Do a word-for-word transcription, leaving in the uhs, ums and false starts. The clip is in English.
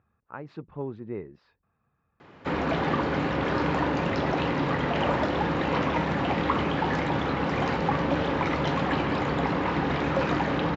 I suppose it is.